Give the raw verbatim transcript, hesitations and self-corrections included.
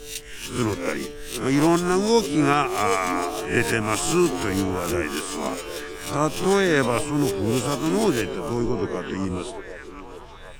ったり、いろんな動きが出てますという話題ですわ。例えばそのふるさと納税ってどういうことかと言いますと、